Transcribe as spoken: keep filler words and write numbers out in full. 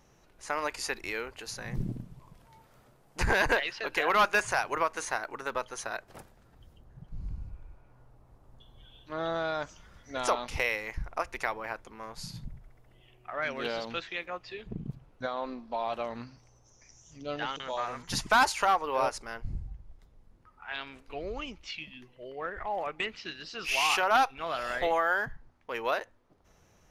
Sounded like you said ew, just saying. Yeah, okay, that. What about this hat? What about this hat? What about this hat? Uh, no. It's okay. I like the cowboy hat the most. Alright, where's yeah. this place we gotta go to? Down bottom. Down, Down the bottom. bottom. Just fast travel to yeah. us, man. I'm going to whore. Oh, I've been to. This is locked. Shut up. You know that, right? Whore. Wait, what?